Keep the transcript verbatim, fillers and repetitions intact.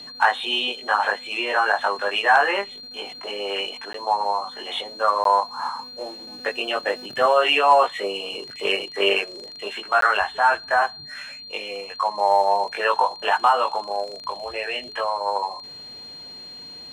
Allí nos recibieron las autoridades, este, estuvimos leyendo un pequeño petitorio, se, se, se, se firmaron las actas, eh, como quedó plasmado como, como un evento